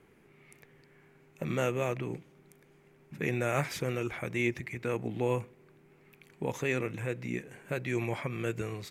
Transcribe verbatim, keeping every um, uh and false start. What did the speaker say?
أما بعد، فإن أحسن الحديث كتاب الله، وخير الهدي هدي محمد